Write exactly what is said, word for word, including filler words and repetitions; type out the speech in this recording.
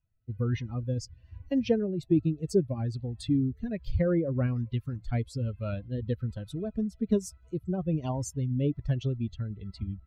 version of this. And generally speaking, it's advisable to kind of carry around different types of uh, different types of weapons, because if nothing else, they may potentially be turned into